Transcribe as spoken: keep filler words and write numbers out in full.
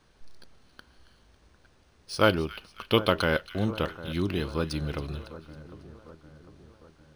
салют кто такая унтер юлия владимировна